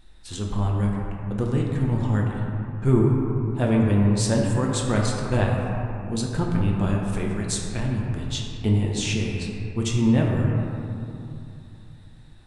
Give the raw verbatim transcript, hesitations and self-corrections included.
This is upon record of the late Colonel Hardy, who, having been sent for express to Bath, was accompanied by a favorite spaniel bitch in his chaise, which he never